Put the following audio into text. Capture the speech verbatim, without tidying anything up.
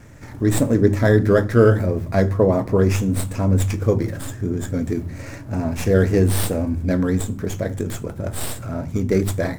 Recently retired Director of iPro Operations, Thomas Jacobius, who is going to uh, share his um, memories and perspectives with us. Uh, he dates back